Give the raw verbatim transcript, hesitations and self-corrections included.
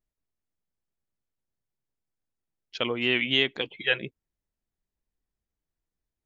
चलो ये ये एक अच्छी जानी।